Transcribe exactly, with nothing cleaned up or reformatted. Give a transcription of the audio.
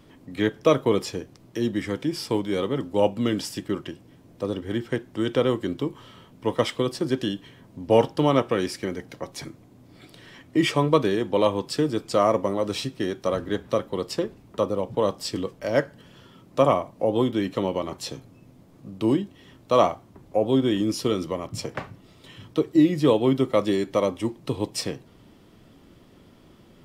গ্রেপ্তার করেছে এই বিষয়টি সৌদি আরবের গভর্নমেন্ট সিকিউরিটি তাদের ভেরিফাইড টুইটারেও কিন্তু প্রকাশ করেছে, যেটি বর্তমানে আপনারা স্ক্রিনে দেখতে পাচ্ছেন। এই সংবাদে বলা হচ্ছে যে চার বাংলাদেশিকে তারা গ্রেপ্তার করেছে। তাদের অপরাধ ছিল এক, তারা অবৈধ ইকামা বানাচ্ছে, দুই, তারা অবৈধ ইন্স্যুরেন্স বানাচ্ছে। তো এই যে অবৈধ কাজে তারা যুক্ত হচ্ছে,